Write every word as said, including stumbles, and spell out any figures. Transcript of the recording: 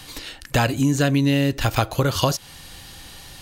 در این زمینه تفکر خاص